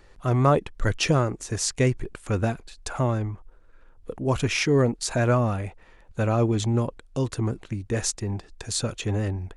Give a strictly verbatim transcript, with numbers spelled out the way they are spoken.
I might perchance escape it for that time, but what assurance had I that I was not ultimately destined to such an end?